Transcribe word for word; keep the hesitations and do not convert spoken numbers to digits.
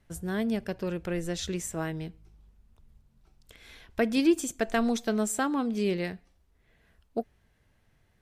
знания, которые произошли с вами. Поделитесь, потому что на самом деле